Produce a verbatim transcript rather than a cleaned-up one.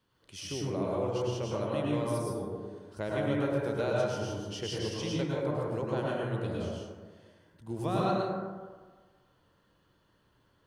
קישור לעבור שלושה בלמים לא עשו. חייבים לדעת את הדעת ש-שלושים דקות לא קיימים במגרש. תגובה